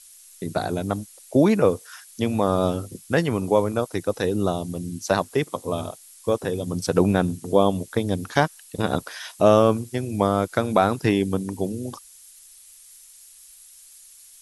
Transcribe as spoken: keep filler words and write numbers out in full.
hiện tại là năm cuối rồi, nhưng mà nếu như mình qua bên đó thì có thể là mình sẽ học tiếp, hoặc là có thể là mình sẽ đậu ngành qua một cái ngành khác chẳng hạn. Ờ, nhưng mà căn bản thì mình cũng